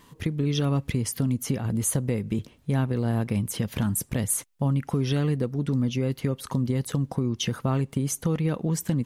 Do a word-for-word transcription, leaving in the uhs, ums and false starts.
približava prijestolnici Adis Abebi, javila je agencija France Press. Oni koji žele da budu među etiopskom djecom koju će hvaliti istorija, ustanite